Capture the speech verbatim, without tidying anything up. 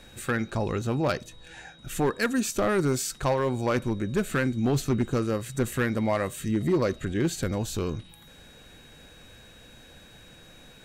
different colors of light. For every star, this color of light will be different, mostly because of different amount of U V light produced, and also